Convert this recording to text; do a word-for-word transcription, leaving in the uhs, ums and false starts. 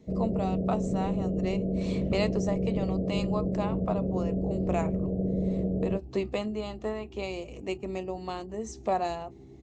comprar pasaje, Andrés. Mira, tú sabes que yo no tengo acá para poder comprarlo, pero estoy pendiente de que, de que me lo mandes para,